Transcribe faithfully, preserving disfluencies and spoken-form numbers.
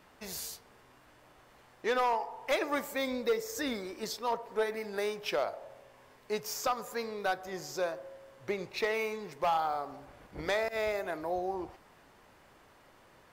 You know, everything they see is not really nature. It's something that is uh, being changed by man and all.